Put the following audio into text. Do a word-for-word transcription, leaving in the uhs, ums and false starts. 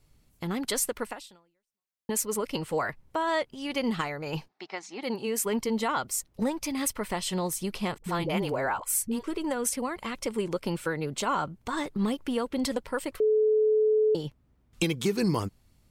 And I'm just the professional your business was looking for. But you didn't hire me because you didn't use LinkedIn Jobs. LinkedIn has professionals you can't find anywhere else, including those who aren't actively looking for a new job, but might be open to the perfect. In a given month,